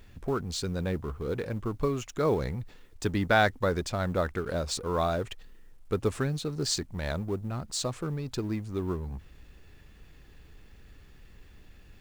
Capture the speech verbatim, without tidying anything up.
importance in the neighborhood and proposed going, to be back by the time Doctor S. arrived, but the friends of the sick man would not suffer me to leave the room.